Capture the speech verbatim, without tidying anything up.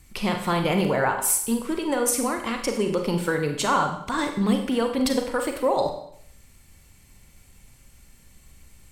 can't find anywhere else, including those who aren't actively looking for a new job, but might be open to the perfect role.